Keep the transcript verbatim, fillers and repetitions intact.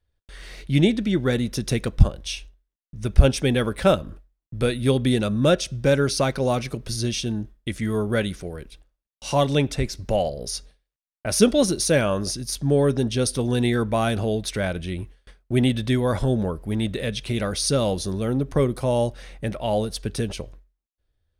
You need to be ready to take a punch. The punch may never come, but you'll be in a much better psychological position if you are ready for it. Hodling takes balls. As simple as it sounds, it's more than just a linear buy and hold strategy. We need to do our homework. We need to educate ourselves and learn the protocol and all its potential.